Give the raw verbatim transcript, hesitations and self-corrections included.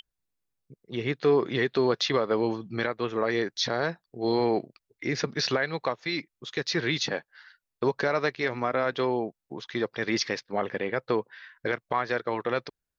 यही तो यही तो अच्छी बात है। वो मेरा दोस्त बड़ा ही अच्छा है वो, ये सब इस लाइन में काफी उसकी अच्छी रीच है। तो वो कह रहा था कि हमारा जो उसकी अपने रीच का इस्तेमाल करेगा, तो अगर पाँच हजार का होटल है तो